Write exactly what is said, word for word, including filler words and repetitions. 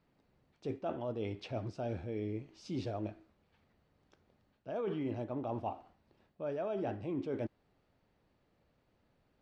值得我哋詳細去思想嘅。第一個預言係咁講法，話有位仁兄最近